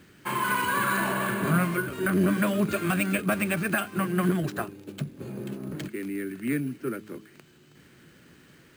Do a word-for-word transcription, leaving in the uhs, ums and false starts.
No, no, no me gusta, Mazinger, Mazinger Z, no, no, no me gusta. Que ni el viento la toque.